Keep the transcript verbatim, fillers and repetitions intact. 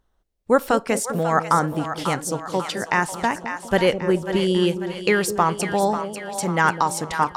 We're focused We're more focused on more the cancel on culture, culture aspect, aspect, but it would be irresponsible to not also talk